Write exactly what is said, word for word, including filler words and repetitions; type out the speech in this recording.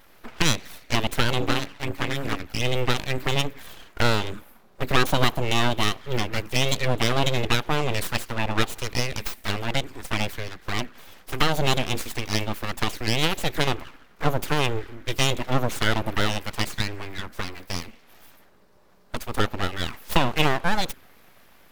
Hi, we have a timing bot incoming, we have a gaming bot incoming. Um, we can also let them know that, you know, the game that you were downloading in the background when you switched away to Watch T V, it's downloaded, it's ready for you to play. So that was another interesting angle for a touchscreen. And actually kind of, over time, began to overshadow the value of the touchscreen when you're playing a game, which we'll talk about now. So, in our early